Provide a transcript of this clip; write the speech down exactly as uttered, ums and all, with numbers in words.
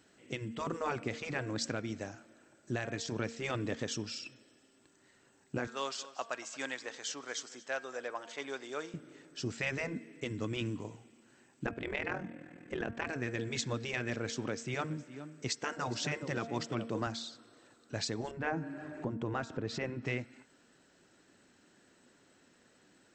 en torno al que gira nuestra vida, la resurrección de Jesús. Las dos apariciones de Jesús resucitado del Evangelio de hoy suceden en domingo. La primera, en la tarde del mismo día de resurrección, estando ausente el apóstol Tomás. La segunda, con Tomás presente